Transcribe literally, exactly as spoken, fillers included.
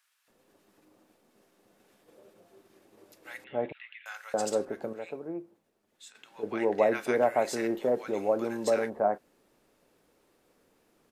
right Android system recovery. So do a wipe data factory reset, your volume button track